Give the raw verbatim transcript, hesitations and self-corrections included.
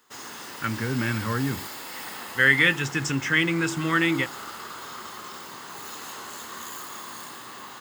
I'm good, man. How are you? Very good. Just did some training this morning. Get